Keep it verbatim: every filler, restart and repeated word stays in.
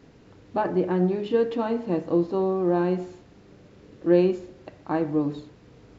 but the unusual choice has also rise raised eyebrows